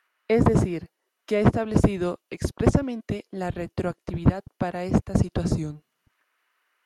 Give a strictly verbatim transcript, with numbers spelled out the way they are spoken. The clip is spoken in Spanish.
Es decir, que ha establecido expresamente la retroactividad para esta situación.